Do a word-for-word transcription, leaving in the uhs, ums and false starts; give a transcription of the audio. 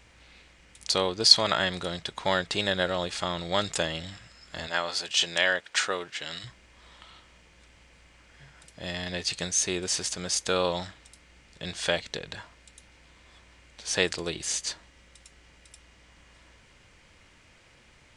So this one I'm going to quarantine, and it only found one thing, and that was a generic Trojan. And as you can see, the system is still infected, to say the least.